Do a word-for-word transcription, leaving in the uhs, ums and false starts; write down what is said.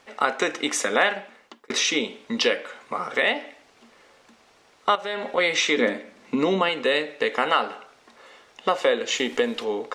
atât X L R cât și jack mare, avem o ieșire numai de pe canal. La fel și pentru